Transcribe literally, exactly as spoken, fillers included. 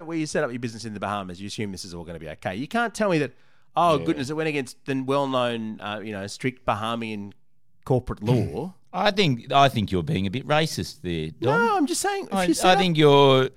where you set up your business in the Bahamas, you assume this is all going to be okay. You can't tell me that, oh, yeah. goodness, it went against the well-known, uh, you know, strict Bahamian corporate law. I think I think you're being a bit racist there, Dom. No, I'm just saying. If I, you I think up... you're